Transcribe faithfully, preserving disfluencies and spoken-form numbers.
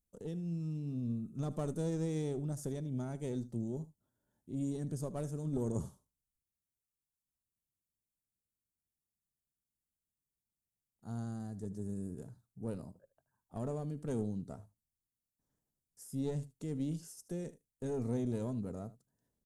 en la parte de una serie animada que él tuvo y empezó a aparecer un loro. Ah, ya, ya, ya, ya, ya. Bueno, ahora va mi pregunta. Si es que viste El Rey León, ¿verdad?